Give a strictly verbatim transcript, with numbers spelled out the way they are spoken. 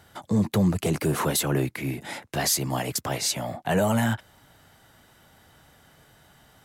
On tombe quelquefois sur le cul, passez-moi l'expression. Alors là,